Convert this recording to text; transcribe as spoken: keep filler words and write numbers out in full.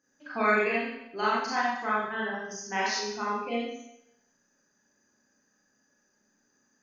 Corrigan, longtime frontman of the Smashing Pumpkins.